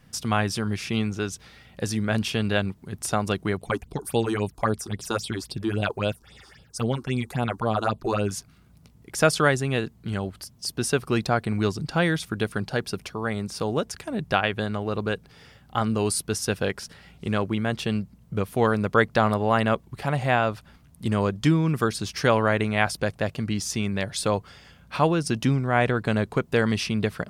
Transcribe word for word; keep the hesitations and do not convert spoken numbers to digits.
customize your machines as as you mentioned, and it sounds like we have quite the portfolio of parts and accessories to do that with. So one thing you kind of brought up was accessorizing it, you know, specifically talking wheels and tires for different types of terrain. So let's kind of dive in a little bit on those specifics. You know, we mentioned before in the breakdown of the lineup, we kind of have, you know, a dune versus trail riding aspect that can be seen there. So how is a dune rider going to equip their machine differently